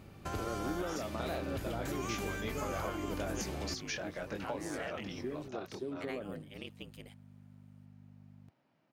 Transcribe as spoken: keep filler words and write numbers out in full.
Már lehetett megjósolni a realizáció hosszúságát egy valójában implantáltuknál.